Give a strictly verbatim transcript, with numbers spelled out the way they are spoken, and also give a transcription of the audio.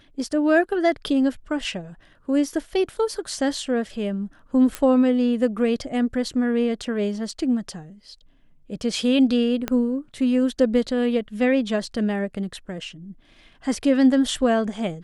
is the work of that king of Prussia, who is the faithful successor of him whom formerly the great Empress Maria Theresa stigmatized. It is he indeed who, to use the bitter yet very just American expression, has given them swelled heads.